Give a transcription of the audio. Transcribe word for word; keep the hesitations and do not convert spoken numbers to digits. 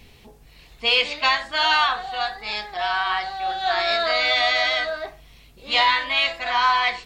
Ти ж казав, що ти краще зайдеш, я не краще.